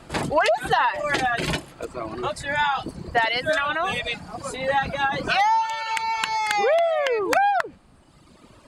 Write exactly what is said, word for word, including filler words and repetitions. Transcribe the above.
What is that? That's that one. Hooks are out. That is an Ono? Baby. See that, guys? Yeah! Woo! Woo!